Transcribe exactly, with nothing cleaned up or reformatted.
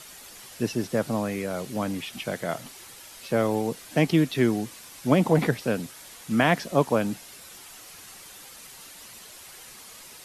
this is definitely uh, one you should check out. So thank you to Wink Winkerson, Max Oakland,